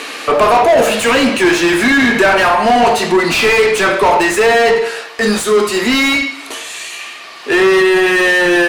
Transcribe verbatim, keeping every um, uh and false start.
Euh, par rapport au featuring que j'ai vu dernièrement, Thibaut InShape, Jump Core D Z, Enzo T V, et